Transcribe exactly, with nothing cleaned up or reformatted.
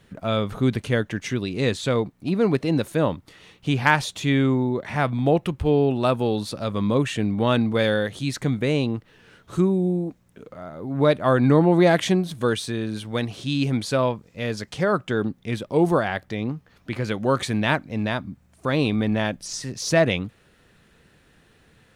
of who the character truly is. So even within the film, he has to have multiple levels of emotion. One where he's conveying who, uh, what are normal reactions versus when he himself as a character is overacting because it works in that in that frame, in that s- setting.